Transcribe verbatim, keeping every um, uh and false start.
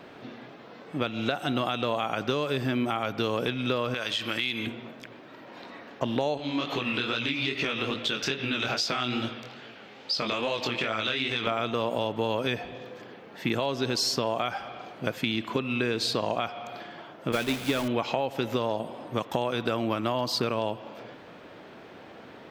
واللعن على أعدائهم أعداء الله أجمعين. اللهم كن لوليك الحجة ابن الحسن صلواتك عليه وعلى آبائه في هذه الساعة وفي كل ساعة وليا وحافظا وقائدا وناصرا